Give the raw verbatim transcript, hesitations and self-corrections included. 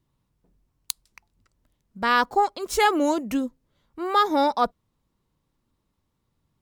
Baako nkyɛmu du mmɔho ɔpɛ